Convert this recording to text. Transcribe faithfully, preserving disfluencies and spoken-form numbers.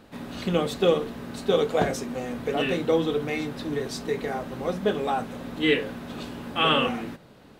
you know, still still a classic, man. But yeah. I think those are the main two that stick out the most. It's been a lot, though. Yeah. Um,